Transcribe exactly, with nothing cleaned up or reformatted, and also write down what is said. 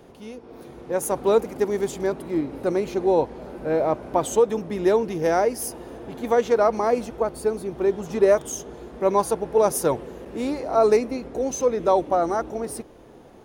Aqui, essa planta que teve um investimento que também chegou, é, passou de um bilhão de reais e que vai gerar mais de quatrocentos empregos diretos para a nossa população. E além de consolidar o Paraná como esse